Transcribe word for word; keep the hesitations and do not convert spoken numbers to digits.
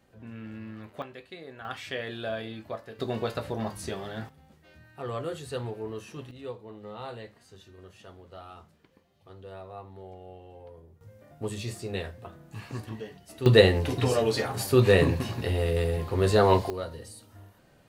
Mm, quando è che nasce il, il quartetto con questa formazione? Allora, noi ci siamo conosciuti, io con Alex ci conosciamo da quando eravamo musicisti in erba. Studenti. Studenti. Tuttora lo siamo. Studenti, eh, come siamo ancora adesso.